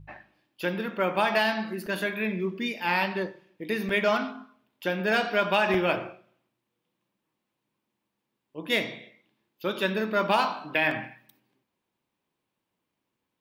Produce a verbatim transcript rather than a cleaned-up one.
Chandraprabha Dam is constructed in U P and it is made on Chandraprabha River. Okay, so Chandraprabha Dam.